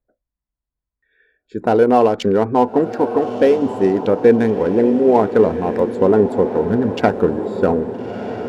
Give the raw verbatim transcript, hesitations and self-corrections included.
chỉ ta lên nào là chúng nó nó cũng cho cũng tên gì cho tên thằng của nhân mua cho là nó tao xóa lăng xóa tổ nó nhầm tra cầu xong